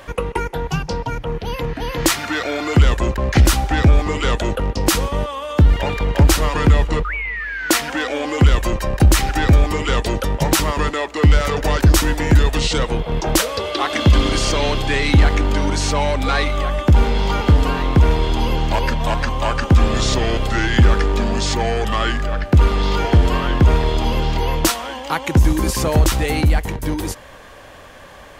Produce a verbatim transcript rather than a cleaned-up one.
Keep it on the level, keep it on the level. I'm, I'm climbing up the. Keep it on the level, keep it on the level. I'm climbing up the ladder while you in need of a shovel. I can do this all day, I can do this all night. I can, I can, I can do this all day, I can do this all night. I can do this all day, I can do this.